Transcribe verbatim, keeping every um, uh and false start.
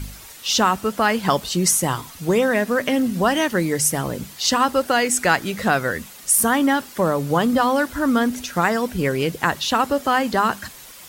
Shopify helps you sell wherever and whatever you're selling. Shopify's got you covered. Sign up for a one dollar per month trial period at Shopify dot com.